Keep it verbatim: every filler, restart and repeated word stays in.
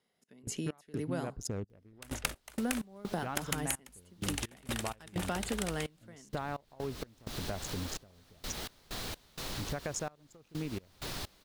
Teach really well. To learn more about John's the high sensitivity train, I've invited Elaine Friend. Style always brings out the best in the stellar guest. And check us out on social media.